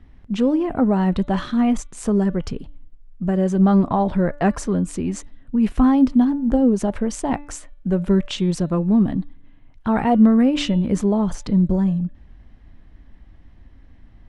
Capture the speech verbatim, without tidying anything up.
Julia arrived at the highest celebrity, but as among all her excellencies we find not those of her sex, the virtues of a woman, our admiration is lost in blame.